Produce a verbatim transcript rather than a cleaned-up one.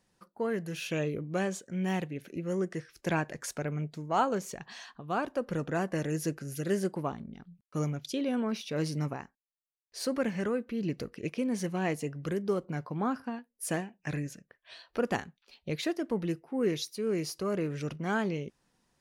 Легкою душею, без нервів і великих втрат експериментувалося, варто прибрати ризик з ризикування, коли ми втілюємо щось нове. Супергерой-підліток, який називається як бредотна комаха, це ризик. Проте, якщо ти публікуєш цю історію в журналі